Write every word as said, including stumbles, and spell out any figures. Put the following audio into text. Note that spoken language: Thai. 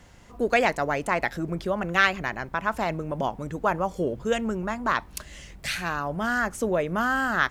กูก็อยากจะไว้ใจแต่คือมึงคิดว่ามันง่ายขนาดนั้นปะถ้าแฟนมึงมาบอกมึงทุกวันว่าโหเพื่อนมึงแม่งแบบขาวมากสวยมาก